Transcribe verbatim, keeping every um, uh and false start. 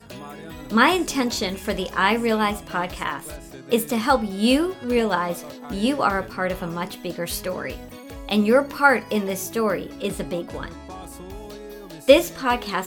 My intention for the I Realize podcast is to help you realize you are a part of a much bigger story, and your part in this story is a big one. This podcast